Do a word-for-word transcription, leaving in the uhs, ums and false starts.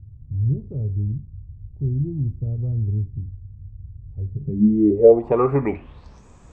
Musa dai ko ile Musa ban resi hay so tawi hewbe caloto dum